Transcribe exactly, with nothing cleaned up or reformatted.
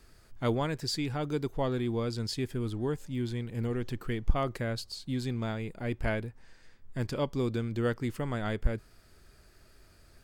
I wanted to see how good the quality was and see if it was worth using in order to create podcasts using my iPad and to upload them directly from my iPad.